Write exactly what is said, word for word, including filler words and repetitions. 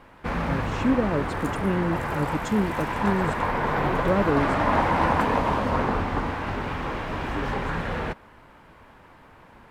shootouts between uh, the two accused brothers.